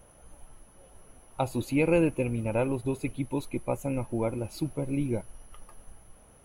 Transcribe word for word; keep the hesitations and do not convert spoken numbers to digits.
A su cierre determinará los dos equipos que pasan a jugar la Superliga.